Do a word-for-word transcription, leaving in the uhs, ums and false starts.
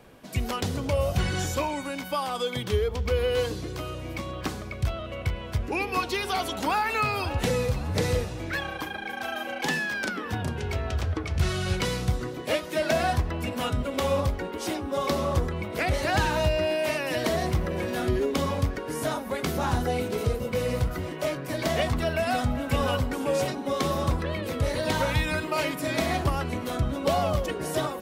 Sovereign Father, we did obey. Oh, Jesus, Guano.